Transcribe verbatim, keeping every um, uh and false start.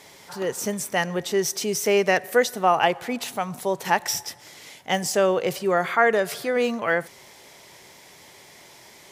since then, which is to say that, first of all, I preach from full text, and so if you are hard of hearing or